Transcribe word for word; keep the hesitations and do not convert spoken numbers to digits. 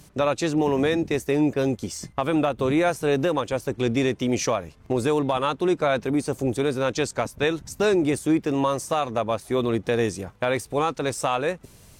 dar acest monument este încă închis. Avem datoria să redăm această clădire Timișoarei. Muzeul Banatului, care ar trebui să funcționeze în acest castel, stă înghesuit în mansarda bastionului Terezia, iar exponatele sale